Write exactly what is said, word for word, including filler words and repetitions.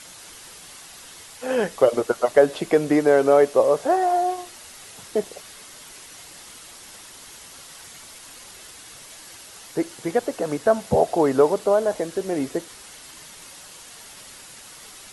Cuando te toca el chicken dinner, ¿no? Y todos, ¡eh! Fí- Fíjate que a mí tampoco, y luego toda la gente me dice